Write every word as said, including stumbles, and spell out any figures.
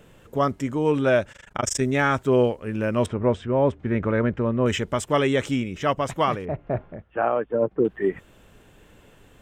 quanti gol ha segnato il nostro prossimo ospite. In collegamento con noi c'è Pasquale Iachini. Ciao Pasquale. ciao, ciao a tutti.